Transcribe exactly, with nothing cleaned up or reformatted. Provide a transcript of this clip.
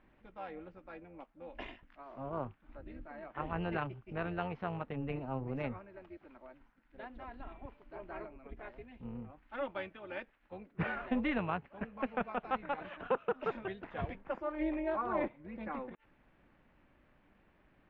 Ito tayo, lasa tayo ng McDo. Oo. Dito tayo. Ang ano lang, meron lang isang matinding ahunin. Isang ahunin lang dito, nakuan. Dahan-dahan lang ako. Dahan-dahan lang naman tayo. Hmm. Ano, twenty ulit? Kung hindi naman. Kung bababa tayo yan, Bill Chow. Pigtas ang hininga ko eh. Bill Chow.